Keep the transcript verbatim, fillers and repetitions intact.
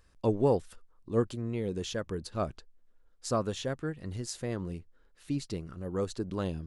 A wolf, lurking near the shepherd's hut, saw the shepherd and his family feasting on a roasted lamb.